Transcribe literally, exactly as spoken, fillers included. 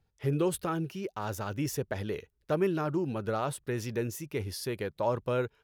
ہندوستان کی آزادی سے پہلے تمل ناڈو مدراس پریزیڈنسی کے حصے کے طور پر